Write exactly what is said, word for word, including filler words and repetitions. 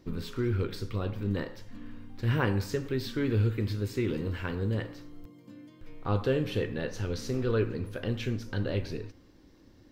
with a screw hook supplied with the net. To hang, simply screw the hook into the ceiling and hang the net. Our dome-shaped nets have a single opening for entrance and exit.